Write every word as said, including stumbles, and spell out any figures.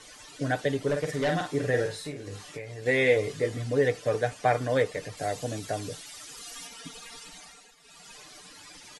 una película que se llama Irreversible, que es de, del mismo director Gaspar Noé que te estaba comentando.